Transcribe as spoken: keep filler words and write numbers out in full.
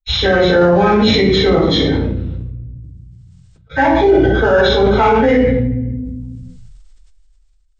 Scherzer one six two two. Cracking occurs when concrete